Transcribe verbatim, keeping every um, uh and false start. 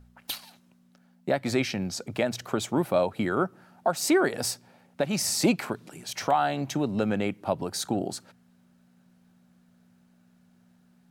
The accusations against Chris Rufo here are serious, that he secretly is trying to eliminate public schools.